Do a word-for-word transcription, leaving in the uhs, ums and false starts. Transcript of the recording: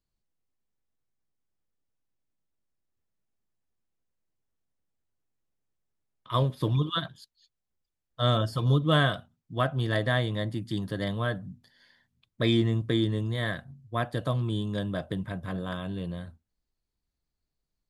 เอาสมมุติว่าเออสมมุติว่าวัดมีรายได้อย่างนั้นจริงๆแสดงว่าปีหนึ่งปีหนึ่งเนี่ยวัดจะต้องมีเงินแบบเป็นพันพันล้านเลยนะ